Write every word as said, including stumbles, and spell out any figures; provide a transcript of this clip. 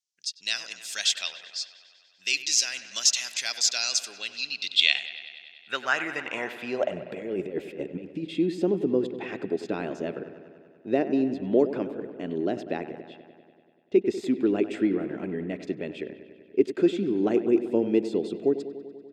Now in fresh colors. They've designed must-have travel styles for when you need to jet. The lighter-than-air feel and barely-there fit make these shoes some of the most packable styles ever. That means more comfort and less baggage. Take the super light Tree Runner on your next adventure. Its cushy, lightweight foam midsole supports